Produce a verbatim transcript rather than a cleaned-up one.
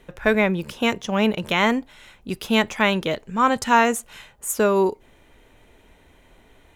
A program you can't join again, you can't try and get monetized. So